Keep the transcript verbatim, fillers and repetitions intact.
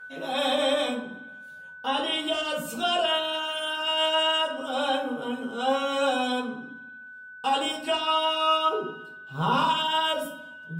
علي أصغر علي جان